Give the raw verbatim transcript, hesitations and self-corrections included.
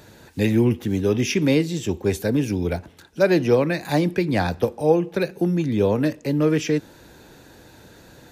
Negli ultimi dodici mesi su questa misura la Regione ha impegnato oltre un milione e novecento